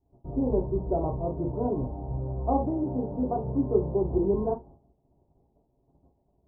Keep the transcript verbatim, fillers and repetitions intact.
Tiene tout ça m'a pas pu prendre. En vérité, c'est pas plutôt le bon de